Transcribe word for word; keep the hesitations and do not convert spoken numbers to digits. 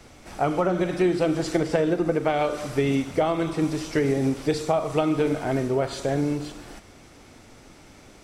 And what I'm going to do is I'm just going to say a little bit about the garment industry in this part of London and in the West End.